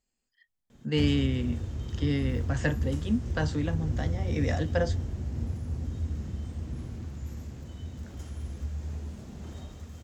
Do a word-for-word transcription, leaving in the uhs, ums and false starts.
de que para hacer trekking, para subir las montañas, ideal para su-